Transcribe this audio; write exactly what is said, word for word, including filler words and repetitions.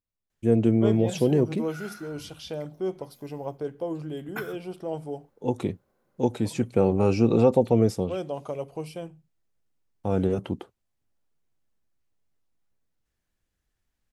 viens de me Oui, bien mentionner, sûr, je ok? dois juste le chercher un peu parce que je me rappelle pas où je l'ai lu et je te l'envoie. Ok, ok, Ok. super. Bah, je- j'attends ton message. Ouais, donc à la prochaine. Allez, à toute.